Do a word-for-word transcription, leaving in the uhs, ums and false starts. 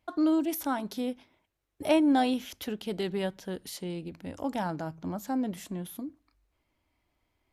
Nuri sanki en naif Türk edebiyatı şeyi gibi. O geldi aklıma. Sen ne düşünüyorsun?